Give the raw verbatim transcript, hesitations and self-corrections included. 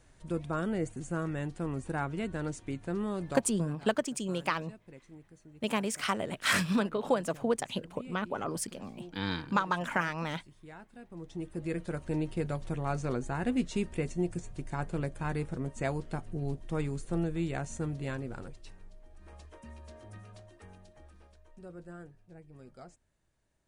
do dvanaest za mentalno zdravlje danas pitamo ก็จริงแล้วก็จริงๆในการในการดิสคัสหลายๆครั้งมันก็ควรจะพูดจากเหตุผลมากกว่าเรารู้สึกยังไงบางบางครั้งนะ pomoćnika direktora klinike dr. Laza Lazarević i predsjednika sindikata lekara i farmaceuta u toj ustanovi. Ja sam Dijana Ivanović. Dobar dan, dragi moji gosti.